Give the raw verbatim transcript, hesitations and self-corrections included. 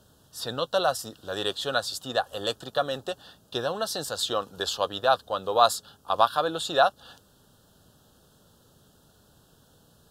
Se nota la, la dirección asistida eléctricamente, que da una sensación de suavidad cuando vas a baja velocidad,